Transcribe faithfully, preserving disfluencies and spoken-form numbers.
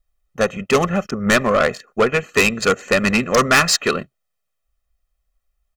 that you don't have to memorize whether things are feminine or masculine.